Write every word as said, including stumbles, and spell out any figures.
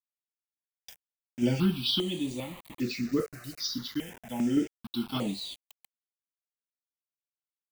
La rue du Sommet des Arcs est une voie publique située dans le de Paris.